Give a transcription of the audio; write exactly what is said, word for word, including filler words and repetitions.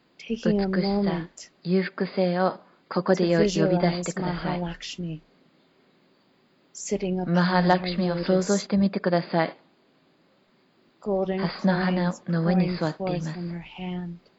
taking a moment 裕福性をここで呼び出してください。マハラクシミを想像してみてください。蓮の花の上に座っています。